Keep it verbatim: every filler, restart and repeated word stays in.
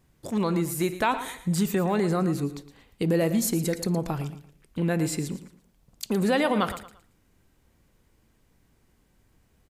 se trouve dans des états différents les uns des autres. Et bien la vie, c'est exactement pareil. On a des saisons. Et vous allez remarquer